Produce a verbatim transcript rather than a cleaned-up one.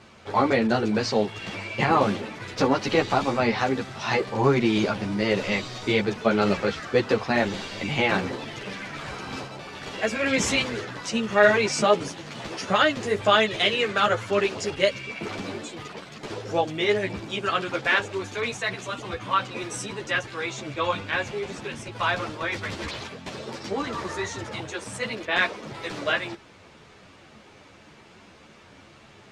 Armin another missile down. So once again, five one nine having the priority of the mid and be able to put another push with the clam in hand. As we're going to be seeing Team Priority subs trying to find any amount of footing to get well mid and even under the basket. With thirty seconds left on the clock, you can see the desperation going as we're just going to see five on wave right here, holding positions and just sitting back and letting